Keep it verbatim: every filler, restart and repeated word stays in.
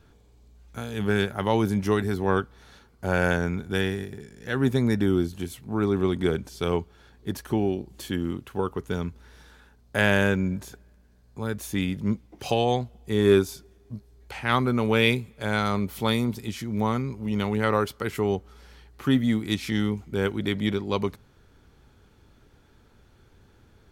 I've, I've always enjoyed his work, and they everything they do is just really, really good. So it's cool to to work with them. And let's see, Paul is pounding away on Flames issue one. You know, we had our special preview issue that we debuted at Lubbock.